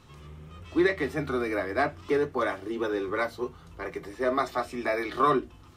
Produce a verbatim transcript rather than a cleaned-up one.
Cuida que el centro de gravedad quede por arriba del brazo para que te sea más fácil dar el rol.